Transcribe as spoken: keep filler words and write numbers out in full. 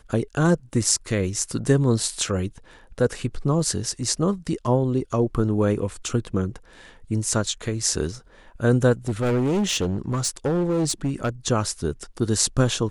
I add this case to demonstrate that hypnosis is not the only open way of treatment in such cases, and that the variation must always be adjusted to the special